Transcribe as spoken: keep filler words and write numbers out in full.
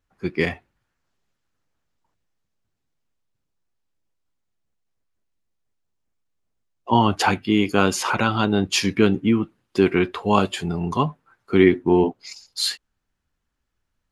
그게. 어 자기가 사랑하는 주변 이웃들을 도와주는 거 그리고 수